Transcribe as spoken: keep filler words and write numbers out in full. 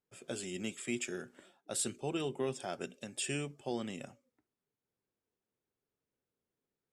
As a unique feature, a sympodial growth habit and two pollinia.